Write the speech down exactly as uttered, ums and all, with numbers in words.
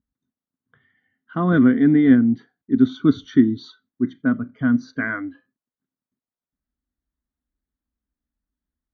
However, in the end, it is Swiss cheese, which Babbitt can't stand.